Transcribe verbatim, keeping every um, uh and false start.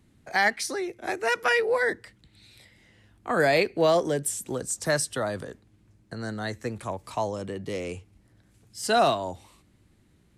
Actually, that might work. All right, well, let's let's test drive it. And then I think I'll call it a day. So,